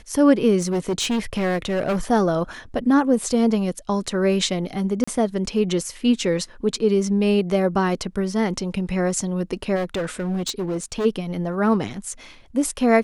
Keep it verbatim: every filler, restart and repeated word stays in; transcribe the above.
So it is with the chief character Othello, but notwithstanding its alteration and the disadvantageous features which it is made thereby to present in comparison with the character from which it was taken in the romance, this character